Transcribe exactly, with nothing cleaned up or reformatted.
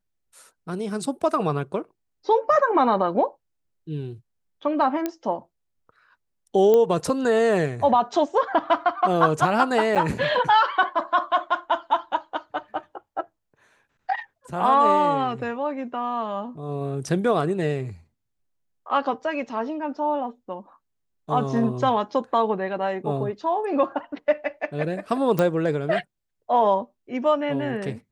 아니, 한 손바닥만 할걸? 손바닥만 하다고? 음. 정답 햄스터. 오, 맞췄네. 어, 맞췄어? 어, 잘하네. 아, 잘하네. 대박이다. 어, 젬병 아니네. 아, 갑자기 자신감 쳐올랐어. 아, 진짜 어, 맞췄다고 내가 나 이거 어. 거의 처음인 것 같아. 아, 그래? 한 번만 더 해볼래, 그러면? 어, 어, 이번에는 오케이.